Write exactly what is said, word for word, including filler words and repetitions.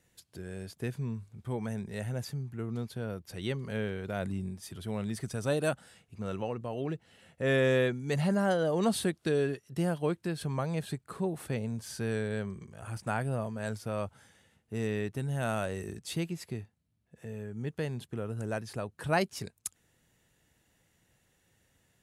Steffen på, men ja, han er simpelthen blevet nødt til at tage hjem. Øh, der er lige en situation, han lige skal tage sig af der. Ikke noget alvorligt, bare roligt. Øh, men han havde undersøgt øh, det her rygte, som mange F C K-fans øh, har snakket om. Altså øh, den her øh, tjekkiske øh, midtbanespiller, der hedder Ladislav Krejčil.